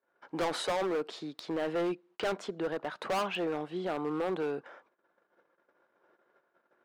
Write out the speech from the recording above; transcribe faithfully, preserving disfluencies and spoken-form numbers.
d'ensemble qui, qui n'avait qu'un type de répertoire, j'ai eu envie à un moment de